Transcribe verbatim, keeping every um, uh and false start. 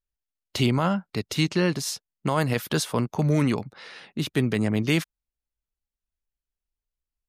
Thema, der Titel des neuen Heftes von Communio. Ich bin Benjamin Lev.